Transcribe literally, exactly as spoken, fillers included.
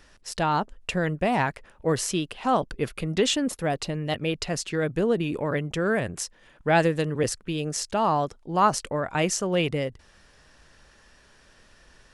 Stop, turn back, or seek help if conditions threaten that may test your ability or endurance, rather than risk being stalled, lost, or isolated.